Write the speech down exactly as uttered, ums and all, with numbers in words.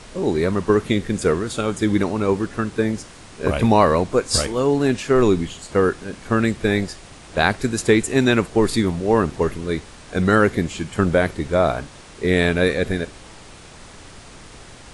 slowly. I'm a Burkean conservative, so I would say we don't want to overturn things uh, right. tomorrow, but right. slowly and surely we should start uh, turning things back to the states. And then, of course, even more importantly, Americans should turn back to God. And I, I think that